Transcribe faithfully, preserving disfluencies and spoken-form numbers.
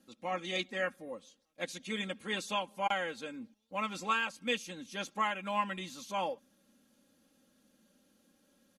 as part of the eighth Air Force, executing the pre-assault fires in one of his last missions just prior to Normandy's assault.